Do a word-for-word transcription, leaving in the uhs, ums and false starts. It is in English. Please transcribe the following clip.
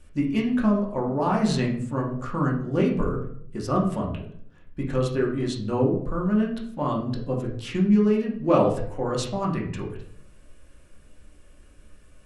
The income arising from current labor is unfunded because there is no permanent fund of accumulated wealth corresponding to it.